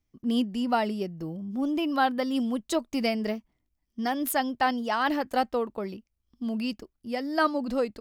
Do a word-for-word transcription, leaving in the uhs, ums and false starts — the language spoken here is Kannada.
ಕಂಪ್ನಿ ದಿವಾಳಿಯೆದ್ದು ಮುಂದಿನ್ ವಾರದಲ್ಲಿ ಮುಚ್ಚೋಗ್ತಿದೇಂದ್ರೆ ನನ್ ಸಂಕ್ಟನ್ ಯಾರ್ಹತ್ರ ತೋಡ್ಕೊಳ್ಳಿ?! ಮುಗೀತು, ಎಲ್ಲ ಮುಗ್ದ್‌ಹೋಯ್ತು.